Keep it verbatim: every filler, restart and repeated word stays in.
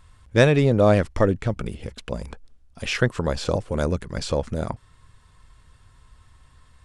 Vanity and I have parted company, he explained. I shrink from myself when I look at myself now.